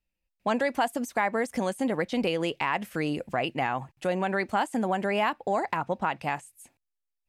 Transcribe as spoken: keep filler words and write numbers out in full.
Wondery Plus subscribers can listen to Rich and Daily ad-free right now. Join Wondery Plus in the Wondery app or Apple Podcasts.